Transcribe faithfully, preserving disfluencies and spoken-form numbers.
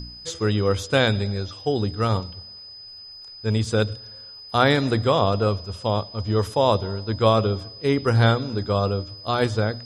where you are standing is holy ground." Then he said, "I am the God of the fa- of your father, the God of Abraham, the God of Isaac,